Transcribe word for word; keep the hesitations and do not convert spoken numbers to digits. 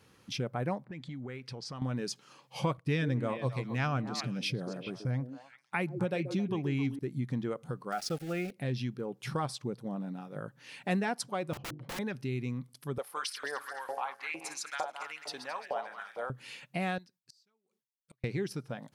I don't think you wait till someone is hooked in and go, okay, now I'm just going to share everything. I, but I do believe that you can do it progressively as you build trust with one another. And that's why the whole point of dating for the first three or four or five dates is about getting to know one another. And so, okay, here's the thing.